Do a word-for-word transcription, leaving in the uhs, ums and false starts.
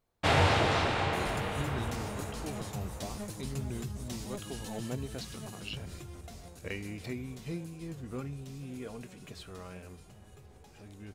Et nous ne nous retrouverons manifestement jamais. Hey, hey, hey, everybody! I wonder if you can guess where I am. Should I give you a